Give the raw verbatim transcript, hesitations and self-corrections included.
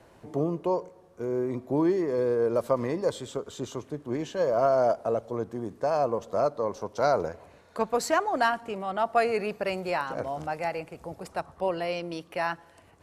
punto eh, in cui eh, la famiglia si, si sostituisce a, alla collettività, allo Stato, al sociale. Possiamo un attimo, no? Poi riprendiamo, certo, magari anche con questa polemica